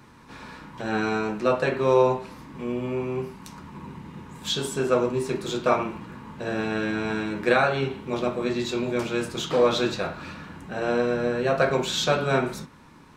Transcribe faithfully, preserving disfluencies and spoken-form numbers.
E, dlatego mm, wszyscy zawodnicy, którzy tam e, grali, można powiedzieć, że mówią, że jest to szkoła życia. E, ja taką przyszedłem.